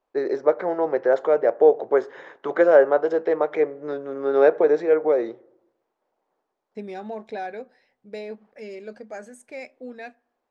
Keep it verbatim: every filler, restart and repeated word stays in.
Es, es bacano uno meter las cosas de a poco. Pues tú que sabes más de ese tema, que no, no, no me puedes decir algo ahí. Sí, mi amor, claro. Ve, eh, lo que pasa es que una